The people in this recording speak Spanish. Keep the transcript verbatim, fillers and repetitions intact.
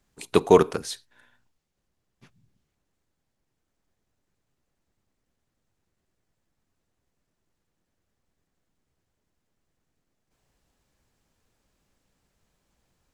un poquito cortas.